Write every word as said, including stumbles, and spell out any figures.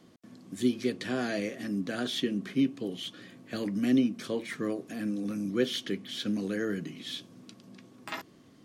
The Gatai and Dacian peoples held many cultural and linguistic similarities.